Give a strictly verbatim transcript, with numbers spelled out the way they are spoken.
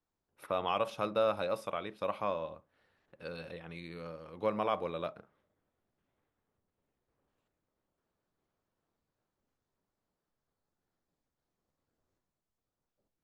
فما اعرفش هل ده هيأثر عليه بصراحة، آه، يعني آه، جوه الملعب ولا لا.